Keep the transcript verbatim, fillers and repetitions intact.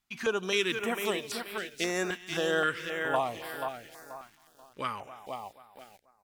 He could have made a difference in their life. Wow. Wow.